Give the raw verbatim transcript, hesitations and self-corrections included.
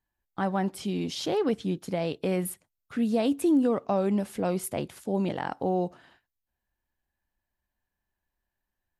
I want to share with you today is creating your own flow state formula, or